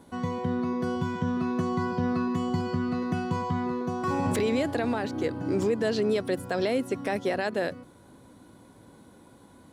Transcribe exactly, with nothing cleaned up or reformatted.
Привет, ромашки! Вы даже не представляете, как я рада